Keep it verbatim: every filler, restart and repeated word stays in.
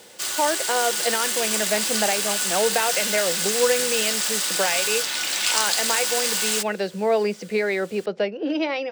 Part of an ongoing intervention that I don't know about, and they're luring me into sobriety, uh, am I going to be one of those morally superior people that's like, yeah, I know.